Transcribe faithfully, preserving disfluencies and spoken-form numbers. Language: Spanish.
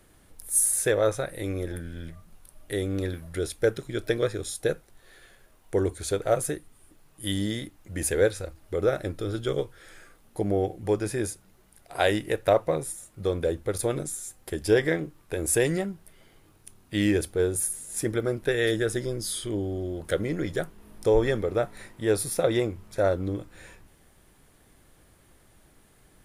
se basa en el, en el respeto que yo tengo hacia usted por lo que usted hace y viceversa, ¿verdad? Entonces yo, como vos decís, hay etapas donde hay personas que llegan, te enseñan y después simplemente ellas siguen su camino y ya, todo bien, ¿verdad? Y eso está bien, o sea, no,